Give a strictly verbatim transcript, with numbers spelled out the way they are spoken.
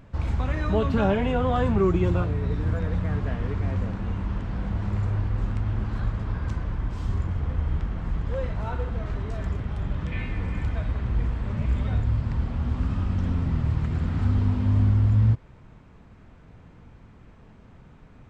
ਮੁੱਛ ਹੈ ਨਹੀਂ ਉਹਨੂੰ ਆਹੀ ਮਰੋੜੀ ਜਾਂਦਾ।